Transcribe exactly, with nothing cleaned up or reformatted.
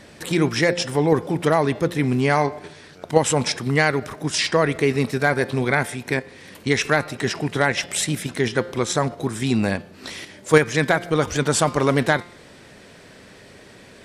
Adquirir objetos de valor cultural e patrimonial que possam testemunhar o percurso histórico, a identidade etnográfica e as práticas culturais específicas da população corvina. Foi apresentado pela representação parlamentar